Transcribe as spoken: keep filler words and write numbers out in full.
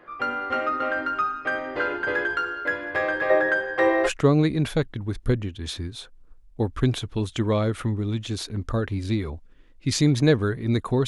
Strongly infected with prejudices, or principles derived from religious and party zeal, he seems never, in the course